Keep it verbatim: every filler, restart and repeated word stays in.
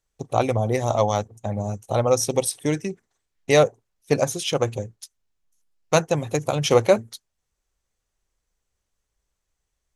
تتعلم عليها او هت يعني هتتعلم على السايبر سيكيورتي، هي في الاساس شبكات. فانت محتاج تتعلم شبكات.